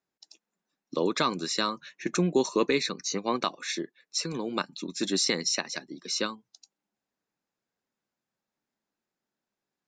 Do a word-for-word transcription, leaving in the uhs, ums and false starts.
娄杖子乡是中国河北省秦皇岛市青龙满族自治县下辖的一个乡。